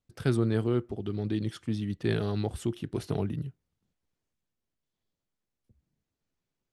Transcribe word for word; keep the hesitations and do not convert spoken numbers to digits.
Très onéreux pour demander une exclusivité à un morceau qui est posté en ligne.